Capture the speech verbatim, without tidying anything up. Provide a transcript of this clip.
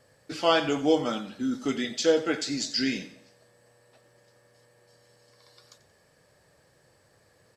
to find a woman who could interpret his dream.